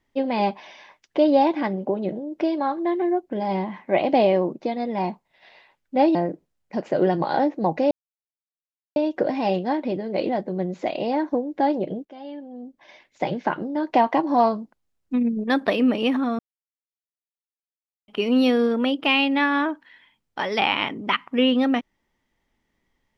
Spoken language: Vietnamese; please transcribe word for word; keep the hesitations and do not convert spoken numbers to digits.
Nhưng mà cái giá thành của những cái món đó nó rất là rẻ bèo, cho nên là nếu như thật sự là mở một cái, cái cửa hàng á, thì tôi nghĩ là tụi mình sẽ hướng tới những cái um, sản phẩm nó cao cấp hơn. Ừ, nó tỉ mỉ hơn, kiểu như mấy cái nó gọi là đặt riêng á mà.